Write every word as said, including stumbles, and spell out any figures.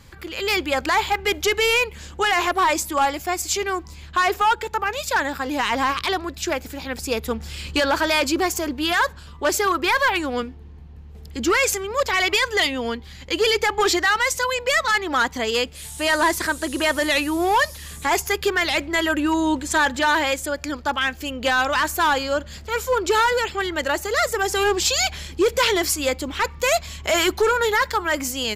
اللي البيض لا يحب الجبن ولا يحب هاي السوالف. هسه شنو هاي الفواكه طبعا هيك انا اخليها على هاي على مود شويه تفرح نفسيتهم. يلا خليني اجيب هسه البيض واسوي بيض عيون. جويسم يموت على بيض العيون، يقول لي تبوش اذا ما تسوين بيض اني ما اتريق. فيلا هسه خلينا نطق بيض العيون. هسه كمل عندنا الريوق صار جاهز، سويت لهم طبعا فنجر وعصاير، تعرفون جهال يروحون المدرسه لازم اسوي لهم شيء يرتاح نفسيتهم حتى يكونون هناك مركزين.